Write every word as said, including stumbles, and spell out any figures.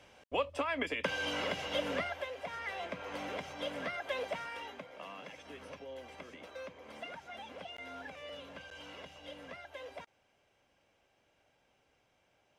What time is it? It's muffin time! It's muffin time! Uh, actually it's twelve thirty. Somebody kill me! It's muffin time!